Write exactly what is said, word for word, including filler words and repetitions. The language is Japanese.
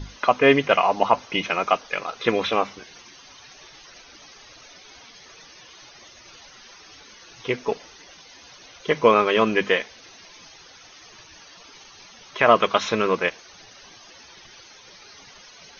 家庭見たらあんまハッピーじゃなかったような気もしますね。結構、結構なんか読んでて、キャラとか死ぬので、